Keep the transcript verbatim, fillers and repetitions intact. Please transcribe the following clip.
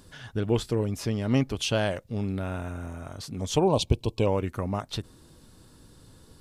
del vostro insegnamento c'è un uh, non solo un aspetto teorico, ma c'è